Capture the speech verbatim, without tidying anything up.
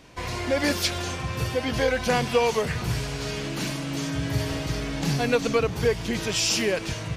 Maybe it's, maybe Vader time's over. I'm nothing but a big piece of shit.